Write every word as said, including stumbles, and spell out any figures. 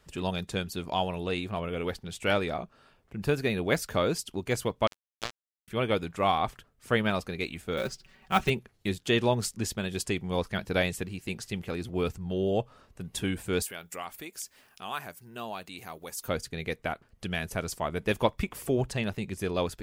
Geelong in terms of I want to leave and I want to go to Western Australia. But in terms of getting to West Coast, well, guess what? If you want to go to the draft, Fremantle's going to get you first. And I think Geelong's list manager Stephen Wells came out today and said he thinks Tim Kelly is worth more than two first-round draft picks. And I have no idea how West Coast are going to get that demand satisfied. They've got pick fourteen, I think, is their lowest pick.